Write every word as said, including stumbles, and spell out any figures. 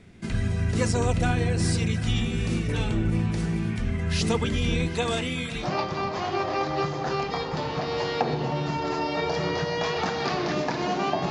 Где золотая середина, чтобы не говорили.